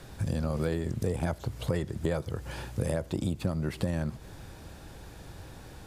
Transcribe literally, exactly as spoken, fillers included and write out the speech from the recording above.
You know, they, they have to play together. They have to each understand